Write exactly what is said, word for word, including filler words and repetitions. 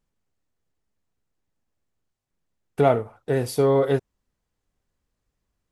Claro, eso es